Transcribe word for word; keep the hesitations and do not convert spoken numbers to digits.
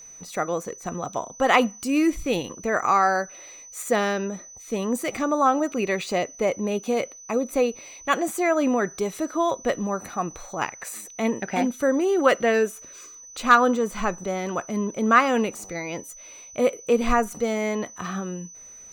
struggles at some level. But I do think there are some things that come along with leadership that make it, I would say, not necessarily more difficult, but more complex. And, okay. and for me, what those challenges have been, in, in my own experience, it, it has been um,